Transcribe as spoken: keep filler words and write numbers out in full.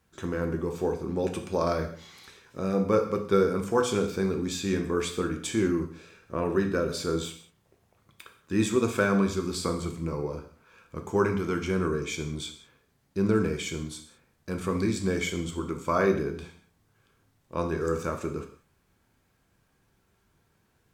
command to go forth and multiply. Uh, but but the unfortunate thing that we see in verse thirty-two, I'll read that. It says, "These were the families of the sons of Noah, according to their generations, in their nations, and from these nations were divided on the earth after the